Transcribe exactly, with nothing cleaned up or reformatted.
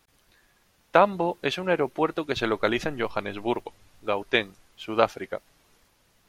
Tambo es un aeropuerto que se localiza en Johannesburgo, Gauteng, Sudáfrica.